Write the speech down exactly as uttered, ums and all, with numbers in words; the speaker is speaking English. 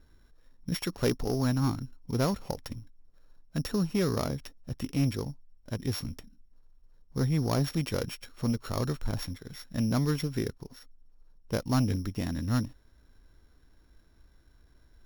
Mister Claypole went on, without halting, until he arrived at the Angel at Islington, where he wisely judged, from the crowd of passengers and numbers of vehicles, that London began in earnest.